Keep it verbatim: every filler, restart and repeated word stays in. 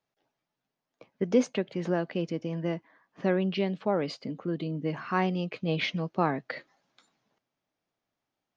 The district is located in the Thuringian Forest including the Hainich National Park.